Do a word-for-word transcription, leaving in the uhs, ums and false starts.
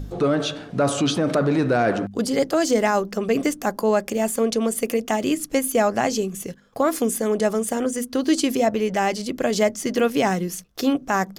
da sustentabilidade. O diretor-geral também destacou a criação de uma secretaria especial da agência, com a função de avançar nos estudos de viabilidade de projetos hidroviários, que impactam